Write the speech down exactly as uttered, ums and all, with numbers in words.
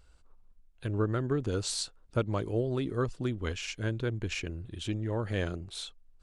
And remember this, that my only earthly wish and ambition is in your hands.